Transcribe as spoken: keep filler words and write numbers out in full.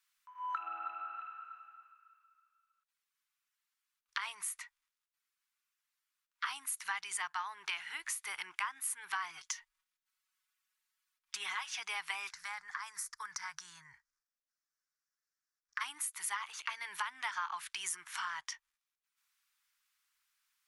Einst. Einst war dieser Baum der höchste im ganzen Wald. Die Reiche der Welt werden einst untergehen. Einst sah ich einen Wanderer auf diesem Pfad.